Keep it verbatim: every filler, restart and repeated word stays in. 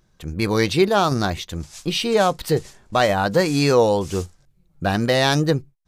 Bir boyacıyla anlaştım. İşi yaptı. Bayağı da iyi oldu. Ben beğendim.